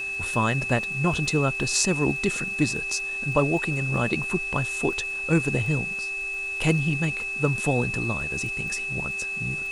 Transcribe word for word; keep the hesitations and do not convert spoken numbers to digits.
You'll find that not until after several different visits, and by walking and riding foot by foot over the hills, can he make them fall into line as he thinks he once knew them.